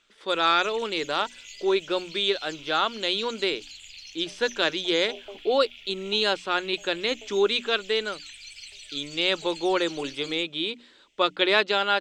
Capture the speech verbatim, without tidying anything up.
फरार होने दा कोई गंभीर अंजाम नेईं होंदे, इस करियै ओह् इन्नी असानी कन्नै चोरी करदे न। इ'नें भगौड़े मुलजमें गी पकड़ेआ जाना